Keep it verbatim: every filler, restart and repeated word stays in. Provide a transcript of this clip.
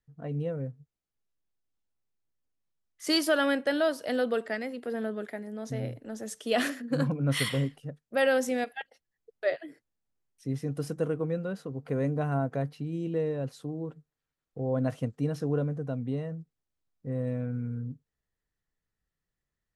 Hay nieve. Sí, solamente en los, en los volcanes y pues en los volcanes no Mm, se, no se esquía. No, no se puede esquiar. Pero sí me parece súper. Sí, sí, entonces te recomiendo eso, pues que vengas acá a Chile, al sur, o en Argentina seguramente también. Em,